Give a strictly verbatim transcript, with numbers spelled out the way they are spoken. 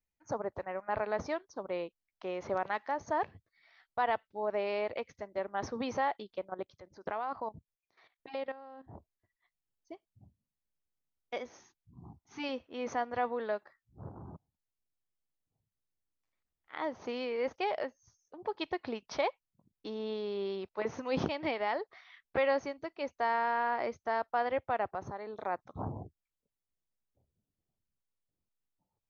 sobre tener una relación, sobre que se van a casar para poder extender más su visa y que no le quiten su trabajo. Pero, sí, es, sí, y Sandra Bullock. Ah, sí, es que es un poquito cliché y pues muy general, pero siento que está, está padre para pasar el rato.